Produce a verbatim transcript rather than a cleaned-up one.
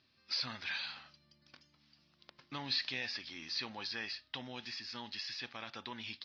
Sandra, não esquece que seu Moisés tomou a decisão de se separar da dona Henrique.